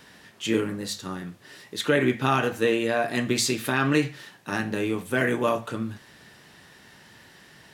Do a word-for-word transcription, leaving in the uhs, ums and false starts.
during this time. It's great to be part of the uh, N B C family, and uh, you're very welcome.